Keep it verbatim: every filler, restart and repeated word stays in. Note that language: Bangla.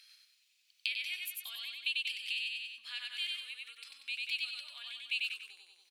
এথেন্স অলিম্পিক থেকে ভারতের হয়ে প্রথম ব্যক্তিগত অলিম্পিক রূপো।